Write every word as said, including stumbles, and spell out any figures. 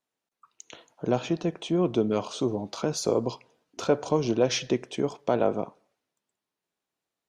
L'architecture demeure souvent très sobre, très proche de l'architecture pallava.